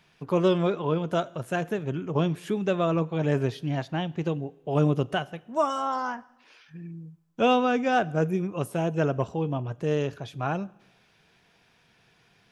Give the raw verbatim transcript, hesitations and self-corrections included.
כל הזמן רואים אותה עושה את זה, ורואים שום דבר לא קורה לאיזה שנייה, שניים, פתאום רואים אותו טסק, וואי! אומייגאד! ואז היא עושה את זה לבחור עם המטה חשמל,